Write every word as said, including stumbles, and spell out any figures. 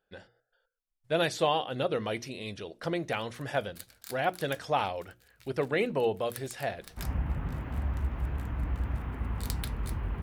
Then I saw another mighty angel coming down from heaven, wrapped in a cloud, with a rainbow above his head.